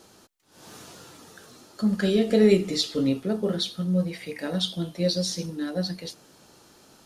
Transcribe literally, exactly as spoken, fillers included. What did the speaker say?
Com que hi ha crèdit disponible, correspon modificar les quanties assignades a aquesta partida.